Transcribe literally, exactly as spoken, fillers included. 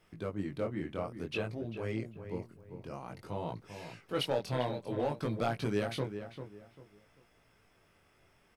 w w w dot the gentle way book dot com. First of all, Tom, welcome back to the Actual.